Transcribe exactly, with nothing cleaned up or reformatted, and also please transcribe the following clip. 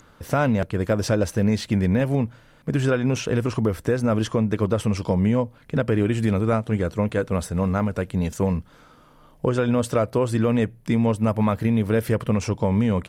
Θάνια και δεκάδες άλλοι ασθενείς κινδυνεύουν, με τους Ισραηλινούς ελεύθερους σκοπευτές να βρίσκονται κοντά στο νοσοκομείο και να περιορίζουν τη δυνατότητα των γιατρών και των ασθενών να μετακινηθούν. Ο Ισραηλινός στρατός δηλώνει έτοιμος να απομακρύνει βρέφη από το νοσοκομείο